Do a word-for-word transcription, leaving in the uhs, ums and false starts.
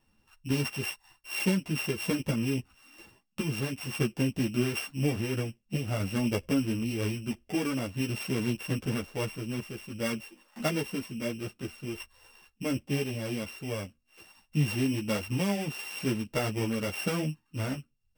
Desses cento e sessenta mil, duzentos e setenta e dois morreram em razão da pandemia e do coronavírus, que a gente sempre reforça as necessidades, a necessidade das pessoas manterem aí a sua higiene das mãos, evitar aglomeração, né?